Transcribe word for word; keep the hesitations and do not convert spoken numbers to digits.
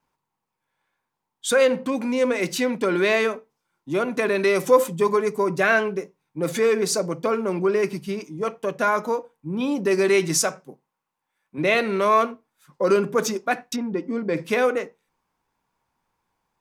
so en tugnima e cimtol weeyo yontere nde fof jogori ko jangde no feewi sabu tolno nguleki ki yottotako ni degereji sappo. Nden noon oɗon poti ɓattinde ƴulɓe kewɗe